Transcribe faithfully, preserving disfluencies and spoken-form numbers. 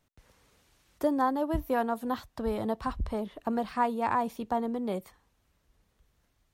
Dyna newyddion ofnadwy yn y papur am yr rhai a aeth i ben y mynydd.